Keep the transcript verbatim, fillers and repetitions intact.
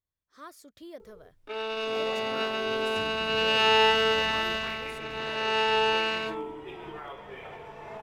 हा सुठी अथव।